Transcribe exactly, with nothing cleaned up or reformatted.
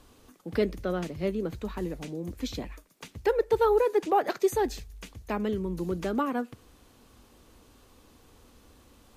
وكانت التظاهرة هذه مفتوحة للعموم في الشارع. تم التظاهرات ذات بعد اقتصادي، تعمل منذ مدة معرض